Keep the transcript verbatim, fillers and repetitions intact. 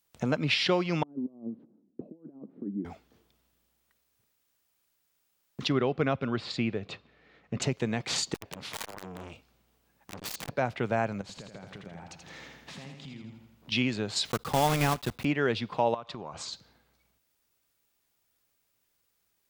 and let me show you my love poured out for you. That you would open up and receive it and take the next step and follow me. And the step after that and the step after that. Thank you, Jesus, for calling out to Peter as you call out to us.